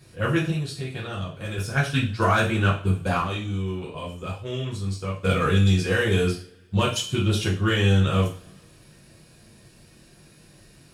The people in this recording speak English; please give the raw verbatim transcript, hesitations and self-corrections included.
Everything is taken up, and it's actually driving up the value of the homes and stuff that are in these areas, much to the chagrin of